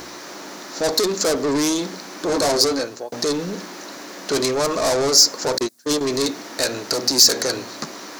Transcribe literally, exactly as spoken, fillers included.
fourteenth February two thousand fourteen, twenty-one hours forty-three minutes and thirty seconds.